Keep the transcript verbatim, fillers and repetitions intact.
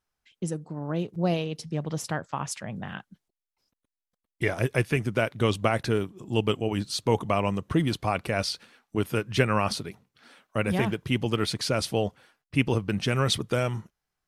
is a great way to be able to start fostering that. Yeah, I, I think that that goes back to a little bit what we spoke about on the previous podcast with uh, generosity, right? I yeah. think that people that are successful, people have been generous with them,